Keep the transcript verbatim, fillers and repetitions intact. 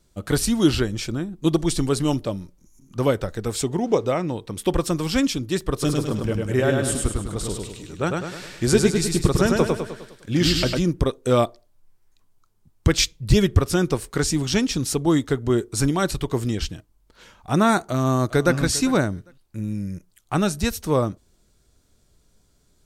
красивые женщины, ну, допустим, возьмем там, давай так, это все грубо, да, но там сто процентов женщин, десять процентов там прям реально супер там красотки, да? Из этих десяти процентов лишь один, почти девять процентов красивых женщин с собой как бы занимаются только внешне. Она, когда красивая, она с детства